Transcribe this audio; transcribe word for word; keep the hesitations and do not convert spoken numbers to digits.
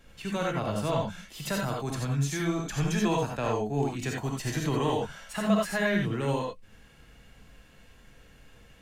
휴가를 받아서 기차 타고 전주, 전주도 갔다 오고 이제 곧 제주도로 삼 박 사 일 놀러